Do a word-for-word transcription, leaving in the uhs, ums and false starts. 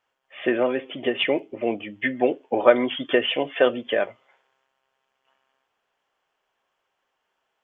Ces investigations vont du bubon aux ramifications cervicales.